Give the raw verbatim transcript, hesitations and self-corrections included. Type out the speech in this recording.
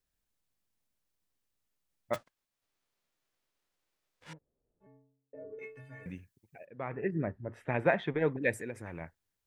أوي التفاهة دي. بعد إذنك ما تستهزأش بيا وتجيب لي أسئلة سهلة.